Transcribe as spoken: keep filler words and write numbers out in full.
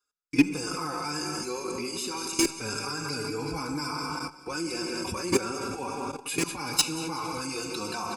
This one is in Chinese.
与苯二胺由磷硝基苯胺的硫化钠还原还原或催化氢化还原得到。